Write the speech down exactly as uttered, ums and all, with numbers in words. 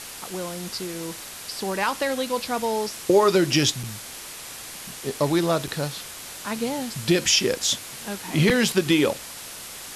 willing to sort out their legal troubles. Or they're just, are we allowed to cuss? I guess. Dipshits. Okay. Here's the deal.